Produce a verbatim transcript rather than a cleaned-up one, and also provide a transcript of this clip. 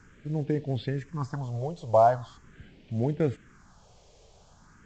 não tem consciência que nós temos muitos bairros, muitas